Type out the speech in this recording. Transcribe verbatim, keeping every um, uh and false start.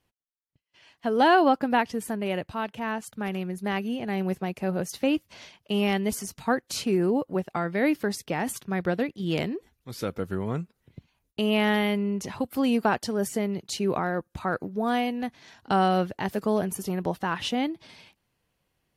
Hello, welcome back to the Sunday Edit podcast. My name is Maggie and I am with my co-host Faith, and this is part two with our very first guest, my brother Ian. What's up, everyone? And hopefully you got to listen to our part one of ethical and sustainable fashion.